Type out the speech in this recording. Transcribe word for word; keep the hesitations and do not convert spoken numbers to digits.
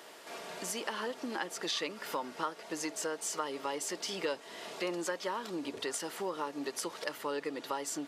Sie erhalten als Geschenk vom Parkbesitzer zwei weiße Tiger, denn seit Jahren gibt es hervorragende Zuchterfolge mit weißen